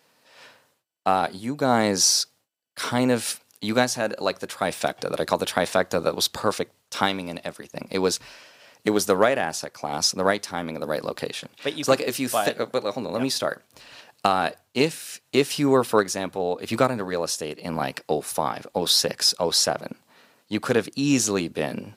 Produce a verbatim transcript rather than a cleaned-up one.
uh, you guys kind of, you guys had like the trifecta that I call the trifecta that was perfect timing and everything. It was, it was the right asset class, the right timing, and the right location. But you, so like if you, th but hold on, let yeah. me start. Uh, if if you were, for example, if you got into real estate in like oh five, oh six, oh seven, you could have easily been